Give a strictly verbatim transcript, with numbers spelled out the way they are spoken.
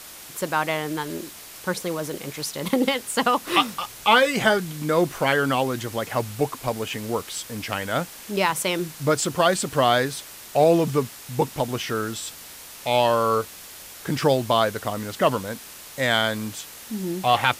about it, and then personally wasn't interested in it. So I, I had no prior knowledge of like how book publishing works in China. Yeah, same. But surprise, surprise, all of the book publishers are controlled by the communist government and mm-hmm. uh, have